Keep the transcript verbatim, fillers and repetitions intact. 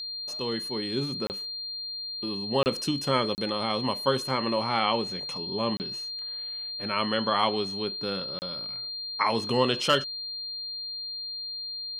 story for you. This is the it was one of two times I've been in Ohio. It was my first time in Ohio. I was in Columbus, and I remember I was with the uh, I was going to church.